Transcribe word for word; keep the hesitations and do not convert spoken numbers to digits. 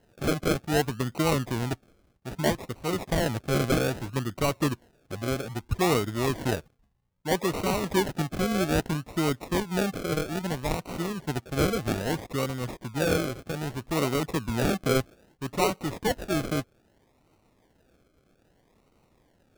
Some folks have been quarantined. This marks the first time a coronavirus has been detected aboard a deployed warship. Local scientists continue working toward treatment or even a vaccine for the coronavirus. Joining us today is Timmy's reporter Rachel Bianco, who talked to spokesperson